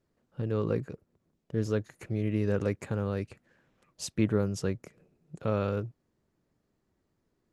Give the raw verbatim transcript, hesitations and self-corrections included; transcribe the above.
I know like there's like a community that like kind of like speedruns like uh